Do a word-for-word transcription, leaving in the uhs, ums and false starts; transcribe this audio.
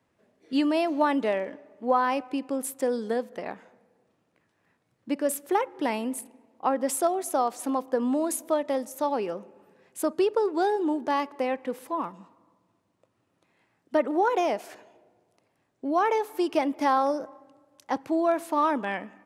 You may wonder why people still live there. Because floodplains are the source of some of the most fertile soil, so people will move back there to farm. But what if? What if we can tell a poor farmer